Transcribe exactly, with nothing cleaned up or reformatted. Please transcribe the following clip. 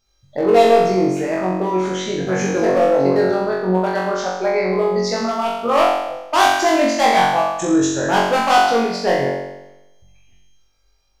এগুলো হলো জিন্স। এখন তো শীত শীতের জন্য একটু মোটা কাপড় শার্ট লাগে, এগুলো দিচ্ছি আমরা মাত্র পাঁচচল্লিশ টাকা। পাঁচচল্লিশ টাকা, মাত্র পাঁচচল্লিশ টাকা।